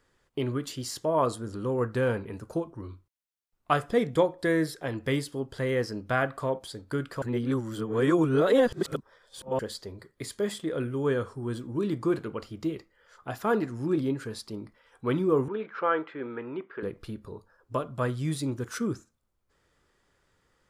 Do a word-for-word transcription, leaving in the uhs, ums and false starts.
in which he spars with Laura Dern in the courtroom. I've played doctors and baseball players and bad cops and good cops. Interesting, especially a lawyer who was really good at what he did. I find it really interesting when you are really trying to manipulate people, but by using the truth.